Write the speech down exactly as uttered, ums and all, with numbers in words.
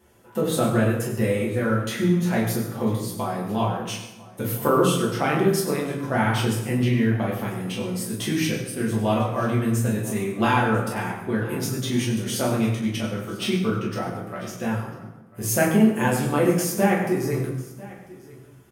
The subreddit today, there are two types of posts by and large. The first are trying to explain the crash as engineered by financial institutions. There's a lot of arguments that it's a ladder attack where institutions are selling it to each other for cheaper to drive the price down. The second, as you might expect, is in